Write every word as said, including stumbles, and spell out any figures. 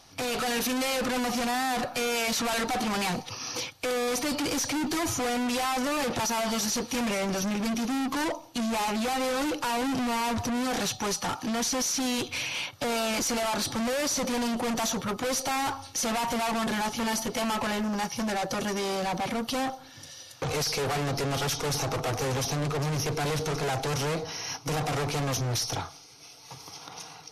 eh, con el fin de promocionar eh, su valor patrimonial. Eh, este escrito fue enviado el pasado dos de septiembre del dos mil veinticinco y a día de hoy aún no ha obtenido respuesta. No sé si eh, se le va a responder, se tiene en cuenta su propuesta, se va a hacer algo en relación a este tema con la iluminación de la torre de la parroquia. Es que igual no tiene respuesta por parte de los técnicos municipales porque la torre de la parroquia no es nuestra.